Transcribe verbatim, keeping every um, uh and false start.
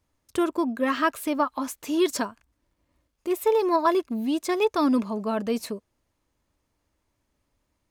स्टोरको ग्राहक सेवा अस्थिर छ, त्यसैले म अलिक विचलित अनुभव गर्दैछु।